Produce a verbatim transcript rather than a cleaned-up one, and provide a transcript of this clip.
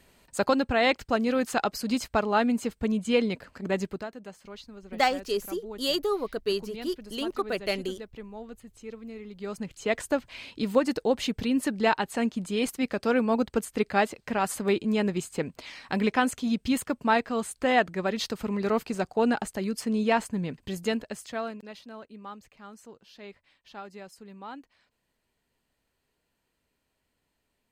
Законопроект планируется обсудить в парламенте в понедельник, когда депутаты досрочно возвращаются к работе. Документ предусматривает защиту для прямого цитирования религиозных текстов и вводит общий принцип для оценки действий, которые могут подстрекать к расовой ненависти. Англиканский епископ Майкл Стед говорит, что формулировки закона остаются неясными. Президент Australian National Imams Council шейх Шаудия Сулейман